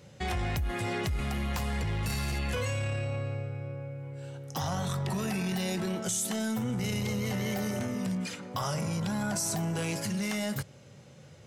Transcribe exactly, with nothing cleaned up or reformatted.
Ақ көйлегің үстіңде, айнасыңдай тілек.